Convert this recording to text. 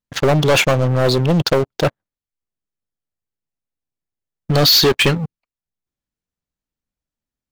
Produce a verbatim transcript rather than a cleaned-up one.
falan bulaşmamam lazım değil mi tavukta? Nasıl yapayım?